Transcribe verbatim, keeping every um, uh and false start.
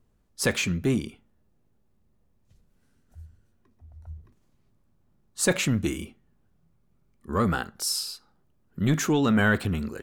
Section B. Section B. Romance. Neutral American English.